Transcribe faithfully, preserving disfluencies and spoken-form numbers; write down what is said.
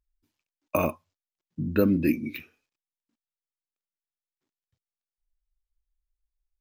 à Damdeg.